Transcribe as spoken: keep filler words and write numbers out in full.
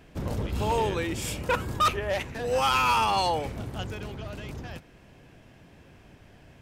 Holy, Holy shit! shit. Wow! Has anyone got an A ten?